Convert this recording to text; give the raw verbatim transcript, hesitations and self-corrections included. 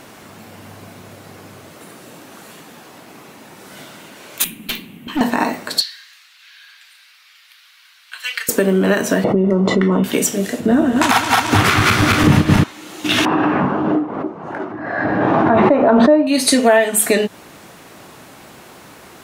Perfect. I think it's been a minute, so I can move on to my face makeup now. I think I'm so used to wearing skin